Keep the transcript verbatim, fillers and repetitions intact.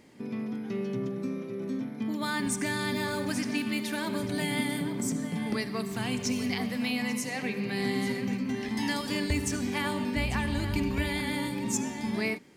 Once Ghana was a deeply troubled land, with war fighting and the military men. Now the little help they are looking grand, with